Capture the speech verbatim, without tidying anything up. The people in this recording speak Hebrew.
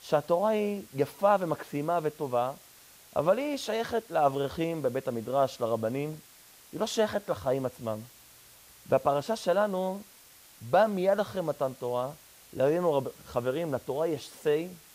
שהתורה היא יפה ומקסימה וטובה, אבל היא שייכת לאברכים בבית המדרש, לרבנים, היא לא שייכת לחיים עצמם. והפרשה שלנו באה מיד אחרי מתן תורה, להראינו חברים, לתורה יש סי,